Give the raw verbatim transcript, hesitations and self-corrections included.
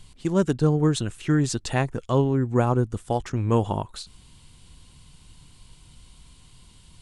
He led the Delawares in a furious attack that utterly routed the faltering Mohawks.